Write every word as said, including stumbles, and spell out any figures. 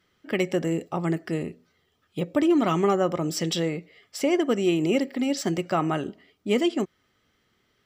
கிடைத்தது அவனுக்கு. எப்படியும் ராமநாதபுரம் சென்று சேதுபதியை நேருக்கு நேர் சந்திக்காமல் எதையும்